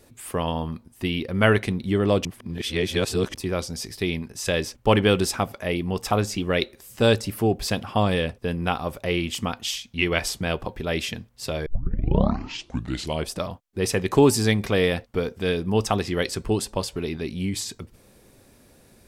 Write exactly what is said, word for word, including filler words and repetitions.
from the American Urological Association twenty sixteen says bodybuilders have a mortality rate thirty-four percent higher than that of age-matched U S male population. So with this lifestyle, they say the cause is unclear, but the mortality rate supports the possibility that use of